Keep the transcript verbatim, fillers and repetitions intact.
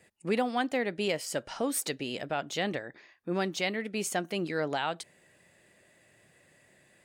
We don't want there to be a supposed to be about gender. We want gender to be something you're allowed to